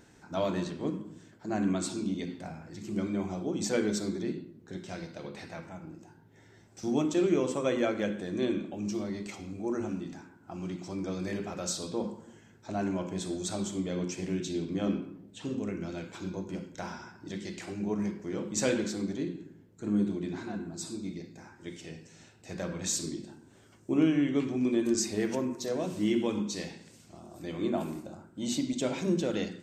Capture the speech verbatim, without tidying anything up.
나와 내 집은 하나님만 섬기겠다 이렇게 명령하고 이스라엘 백성들이 그렇게 하겠다고 대답을 합니다. 두 번째로 여호수아가 이야기할 때는 엄중하게 경고를 합니다. 아무리 구원과 은혜를 받았어도 하나님 앞에서 우상 숭배하고 죄를 지으면 형벌을 면할 방법이 없다 이렇게 경고를 했고요. 이스라엘 백성들이 그럼에도 우리는 하나님만 섬기겠다 이렇게 대답을 했습니다. 오늘 읽은 본문에는 세 번째와 네 번째 어, 내용이 나옵니다. 이십이 절 한 절에